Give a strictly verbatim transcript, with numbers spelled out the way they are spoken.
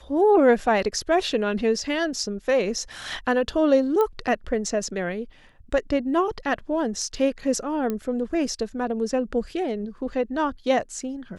horrified expression on his handsome face, Anatole looked at Princess Mary, but did not at once take his arm from the waist of Mademoiselle Bourienne, who had not yet seen her.